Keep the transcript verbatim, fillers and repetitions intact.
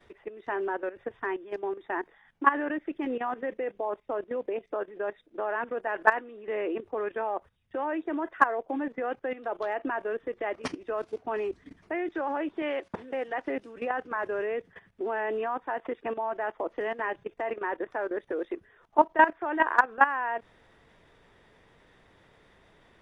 میشن، مدارس سنگی ما میشن. مدارسی که نیاز به بازسازی و بهسازی دارن رو در بر میگیره این پروژه ها. جاهایی که ما تراکم زیاد داریم و باید مدارس جدید ایجاد بکنیم و یه جاهایی که به علت دوری از مدارس نیاز هستش که ما در فاصله نزدیکتری مدرسه رو داشته باشیم. خب در سال اول